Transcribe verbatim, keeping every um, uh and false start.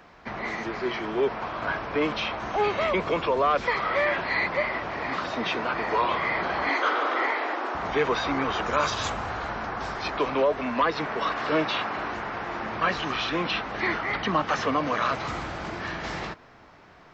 Um desejo louco, ardente, incontrolável. Nunca senti nada igual. Ver você em meus braços se tornou algo mais importante, mais urgente do que matar seu namorado.